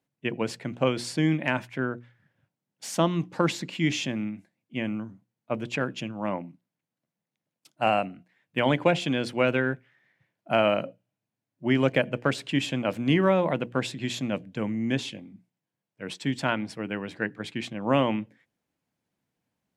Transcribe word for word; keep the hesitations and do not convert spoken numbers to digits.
It was composed soon after some persecution in of the church in Rome. Um, the only question is whether uh, we look at the persecution of Nero or the persecution of Domitian. There's two times where there was great persecution in Rome.